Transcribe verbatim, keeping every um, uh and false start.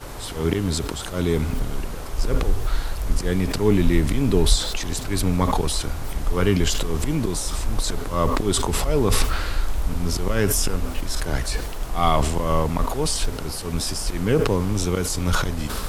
В свое время запускали ребята из Apple, где они троллили Windows через призму macOS. И говорили, что Windows, функция по поиску файлов называется «искать», а в macOS, операционной системе Apple, она называется «находить».